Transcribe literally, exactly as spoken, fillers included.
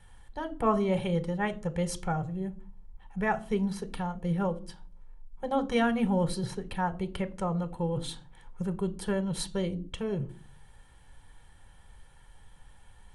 Don't bother your head, it ain't the best part of you, about things that can't be helped. We're not the only horses that can't be kept on the course with a good turn of speed too.